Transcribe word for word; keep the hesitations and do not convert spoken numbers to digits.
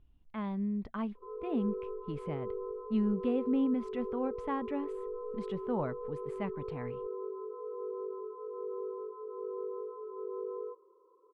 "And I think," he said, "you gave me Mister Thorpe's address?" Mister Thorpe was the secretary.